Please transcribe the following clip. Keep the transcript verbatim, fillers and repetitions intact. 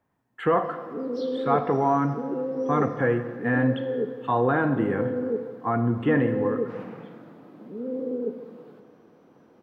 Truk, Satawan, Pohnpei, and Hollandia on New Guinea were